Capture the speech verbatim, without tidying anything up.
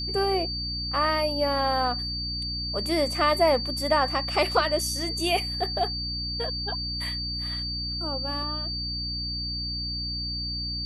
对，哎呀，我就是差在不知道它开花的时间，好吧。